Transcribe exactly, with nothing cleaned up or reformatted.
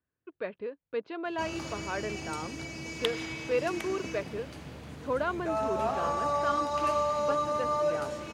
پٮ۪ٹھٕ پچیملائی پہاڑن تام تہٕ پیرمبور پٮ۪ٹھٕ تھونڈامنتھوری گامَس تام چھےٚ بسہٕ دٔستیاب۔